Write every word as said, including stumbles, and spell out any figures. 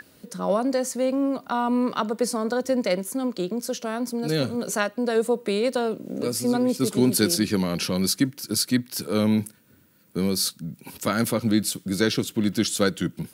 Wir trauern deswegen ähm, aber besondere Tendenzen, um gegenzusteuern, zumindest ja. von Seiten der ÖVP. Da Lassen Sie mich das grundsätzlich einmal anschauen. Es gibt, es gibt ähm, wenn man es vereinfachen will, gesellschaftspolitisch zwei Typen.